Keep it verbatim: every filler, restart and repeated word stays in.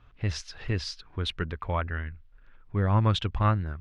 Hist, hist, whispered the quadroon. We are almost upon them.